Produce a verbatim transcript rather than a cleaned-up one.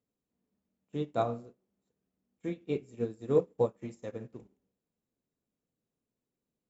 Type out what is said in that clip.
three thousand three eight zero zero four three seven two.